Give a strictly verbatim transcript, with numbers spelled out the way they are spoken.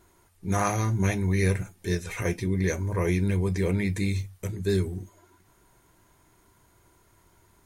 Na, mae'n wir, bydd rhaid i William roi newyddion iddi yn fyw.